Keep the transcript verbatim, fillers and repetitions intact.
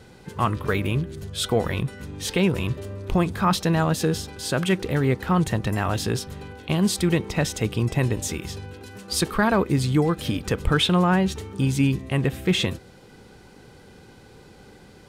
on grading, scoring, scaling, point cost analysis, subject area content analysis, and student test-taking tendencies. Socrato is your key to personalized, easy, and efficient